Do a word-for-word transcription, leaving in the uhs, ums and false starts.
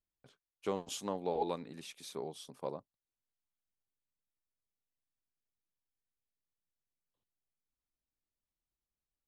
Jon Snow'la olan ilişkisi olsun falan.